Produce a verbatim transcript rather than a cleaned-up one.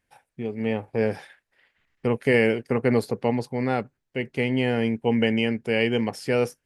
Dios mío, eh, creo que creo que nos topamos con una pequeña inconveniente. Hay demasiadas